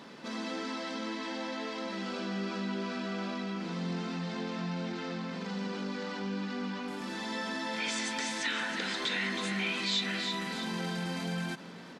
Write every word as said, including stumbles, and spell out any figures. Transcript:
This is the sound of trance nation.